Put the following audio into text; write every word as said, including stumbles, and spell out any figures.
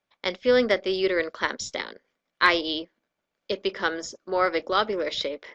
and feeling that the uterine clamps down, that is, it becomes more of a globular shape